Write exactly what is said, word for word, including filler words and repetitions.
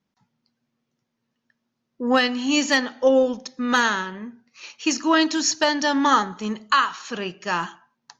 When he's an old man, he's going to spend a month in Africa.